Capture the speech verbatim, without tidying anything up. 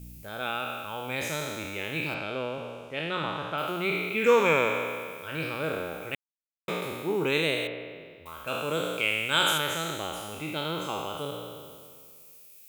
दारा हांव मॅसांत बिरयानी खातालों तेन्ना म्हाका तातूंत एक किडो मेळ्ळो आनी हांवें रोखडेंच थुंकून उडयलें. म्हाका परत केन्नाच मॅसांत बासमती तांदूळ खावपाचो ना.